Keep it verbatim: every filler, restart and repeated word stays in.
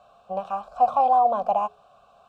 นะคะค่อยๆเล่ามาก็ได้